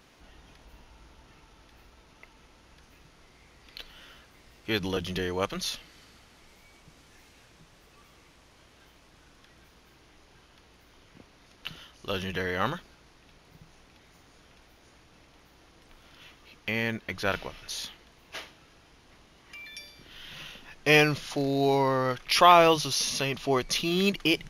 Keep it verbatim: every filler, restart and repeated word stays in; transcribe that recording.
Good legendary weapons. Legendary armor. And exotic weapons. And for Trials of Saint fourteen, it